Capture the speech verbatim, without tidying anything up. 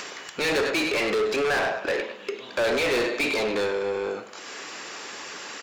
near the peak and the thing lah, like uh, near the peak and the